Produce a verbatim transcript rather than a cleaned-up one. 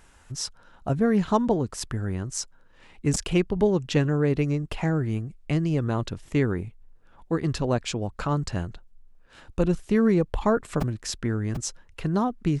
a very humble experience, is capable of generating and carrying any amount of theory or intellectual content. But a theory apart from an experience cannot be